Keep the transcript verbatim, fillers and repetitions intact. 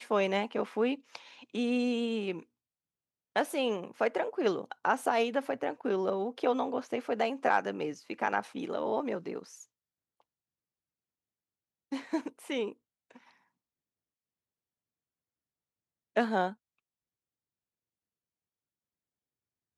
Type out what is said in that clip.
foi, né, que eu fui, e, assim, foi tranquilo, a saída foi tranquila, o que eu não gostei foi da entrada mesmo, ficar na fila, oh meu Deus. Sim. Aham.